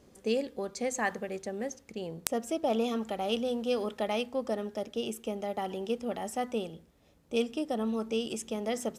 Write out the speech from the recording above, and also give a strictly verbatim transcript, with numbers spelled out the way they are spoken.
तेल और छः सात बड़े चम्मच क्रीम। सबसे पहले हम कढ़ाई लेंगे और कढ़ाई को गर्म करके इसके अंदर डालेंगे थोड़ा सा तेल। तेल के गर्म होते ही इसके अंदर सब